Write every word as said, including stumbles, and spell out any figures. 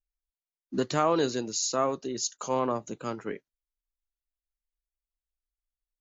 The town is in the southeast corner of the county.